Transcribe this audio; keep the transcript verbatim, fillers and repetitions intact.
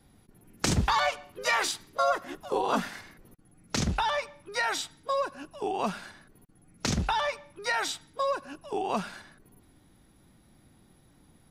Ай, ешь! О! Ай, ешь! О! Ай, ешь! О!